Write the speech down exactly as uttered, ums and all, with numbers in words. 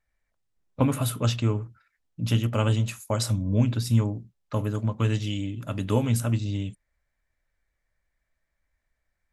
Como eu faço, eu acho que eu, em dia de prova a gente força muito, assim, eu, talvez alguma coisa de abdômen, sabe? De